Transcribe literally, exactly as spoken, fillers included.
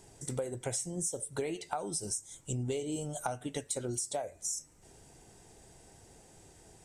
by the presence of great houses in varying architectural styles.